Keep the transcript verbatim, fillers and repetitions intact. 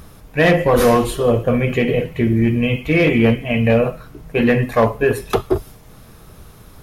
Pratt was also a committed active Unitarian and a philanthropist.